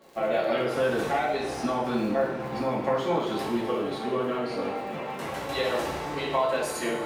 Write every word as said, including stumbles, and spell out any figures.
Like, yeah, like I said, it's, it's nothing, it's nothing personal. It's just we thought it was cool, I guess. So. Yeah, we apologize too.